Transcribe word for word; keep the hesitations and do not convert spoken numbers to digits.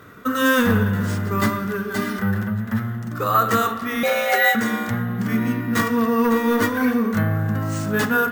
Cada piel vino